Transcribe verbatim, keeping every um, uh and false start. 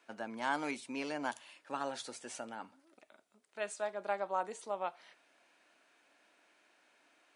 Damjanović, Milena, hvala što ste sa nama. Pre svega, draga Vladislava,